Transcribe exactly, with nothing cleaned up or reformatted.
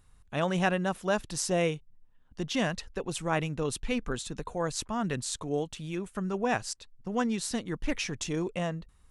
I only had enough left to say, "The gent that was writing those papers to the correspondence school to you from the West, the one you sent your picture to, and